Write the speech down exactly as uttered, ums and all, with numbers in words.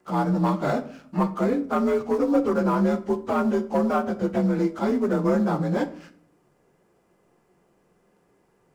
காரணமாக மக்கள் தங்கள் குடும்பத்துடனான புத்தாண்டு கொண்டாட்ட திட்டங்களை கைவிட வேண்டாம் என